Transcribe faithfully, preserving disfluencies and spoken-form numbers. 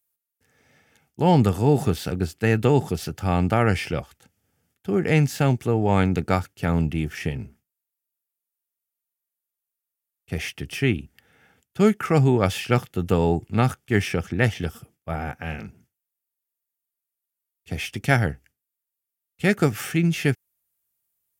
Lán de róchas agus déadóchas atá an dara sleacht, tuair ein sampla bháin de gach ceann díobh sin. Ceiste trí. Tuair crothú as sleachta dó nach ggirseach leithleach ba an. Ceiste ceathair. Cé go fhríonse